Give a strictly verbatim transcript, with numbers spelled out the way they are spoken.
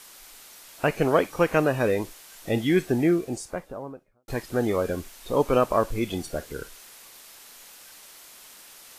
I can right-click on the heading and use the new Inspect Element context menu item to open up our Page Inspector.